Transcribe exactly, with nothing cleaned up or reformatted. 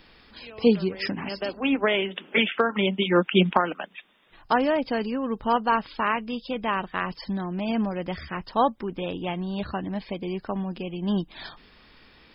پیگیرشون هستیم. آیا اتحادیه اروپا و فردی که در قطعنامه مورد خطاب بوده، یعنی خانم فدریکا موگرینی،